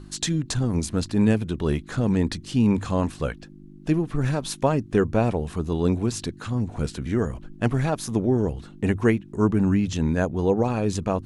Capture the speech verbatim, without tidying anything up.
two tongues must inevitably come into keen conflict. They will perhaps fight their battle for the linguistic conquest of Europe, and perhaps of the world, in a great urban region that will arise about